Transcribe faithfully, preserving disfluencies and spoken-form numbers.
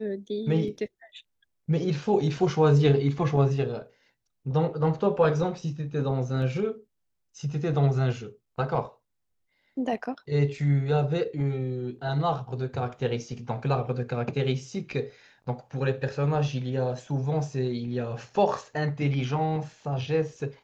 euh, des, Mais, de stage. mais il faut, il faut choisir, il faut choisir. Donc, donc toi, par exemple, si tu étais dans un jeu, si tu étais dans un jeu, d'accord, D'accord. et tu avais eu un arbre de caractéristiques. Donc l'arbre de caractéristiques, donc pour les personnages, il y a souvent, c'est, il y a force, intelligence, sagesse